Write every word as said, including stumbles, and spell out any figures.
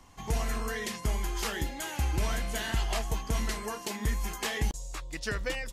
Born and raised on the trade. One time offer, come and work for me today. Get your advance